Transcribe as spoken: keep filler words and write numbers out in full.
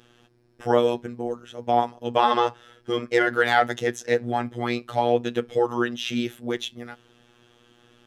pro-open borders Obama, Obama, whom immigrant advocates at one point called the deporter-in-chief, which, you know,